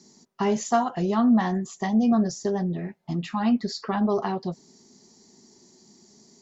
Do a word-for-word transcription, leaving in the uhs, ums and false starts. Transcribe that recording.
I saw a young man standing on a cylinder and trying to scramble out of